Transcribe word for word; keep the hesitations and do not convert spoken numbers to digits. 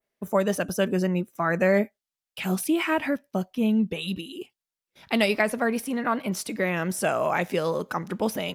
before this episode goes any farther, Kelsey had her fucking baby. I know you guys have already seen it on Instagram, so I feel comfortable saying